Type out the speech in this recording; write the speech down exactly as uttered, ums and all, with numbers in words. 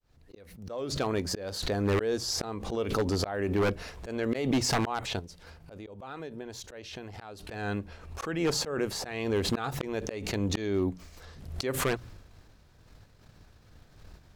If those don't exist and there is some political desire to do it, then there may be some options. Uh, the Obama administration has been pretty assertive, saying there's nothing that they can do different